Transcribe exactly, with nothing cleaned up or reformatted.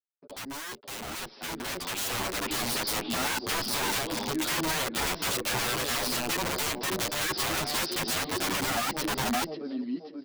En deux mille huit,